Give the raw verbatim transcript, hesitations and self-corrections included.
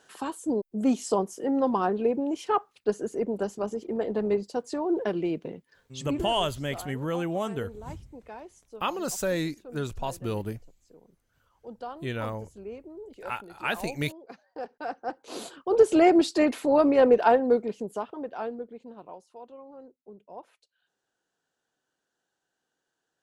fassen, wie ich sonst im normalen Leben nicht habe. Das ist eben das, was ich immer in der Meditation erlebe. The pause makes me really wonder. I'm going to say there's a possibility. You know, I, I think me. Und das Leben steht vor mir mit allen möglichen Sachen, mit allen möglichen Herausforderungen und oft